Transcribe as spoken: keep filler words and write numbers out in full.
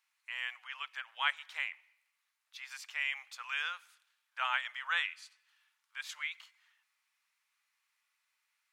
and we looked at why he came. Jesus came to live, die, and be raised. This week,